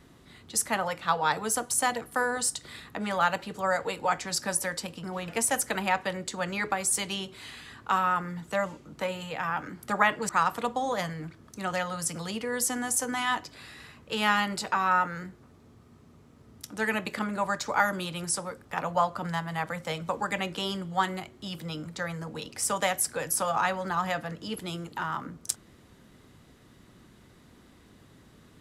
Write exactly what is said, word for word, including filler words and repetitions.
Just kind of like how I was upset at first. I mean, a lot of people are at Weight Watchers because they're taking away. I guess that's going to happen to a nearby city. Um, they're, they, um, the rent was profitable, and, you know, they're losing leaders in this and that. And um, they're going to be coming over to our meeting, so we've got to welcome them and everything. But we're going to gain one evening during the week, so that's good. So I will now have an evening um,